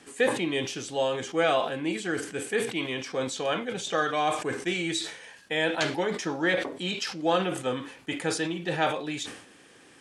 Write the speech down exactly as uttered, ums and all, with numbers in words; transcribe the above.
fifteen inches long as well, and these are the fifteen inch ones, so I'm going to start off with these, and I'm going to rip each one of them because I need to have at least